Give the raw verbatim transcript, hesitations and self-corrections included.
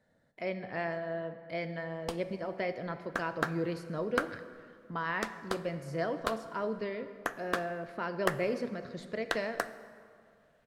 En, uh, en uh, je hebt niet altijd een advocaat of jurist nodig, maar je bent zelf als ouder uh, vaak wel bezig met gesprekken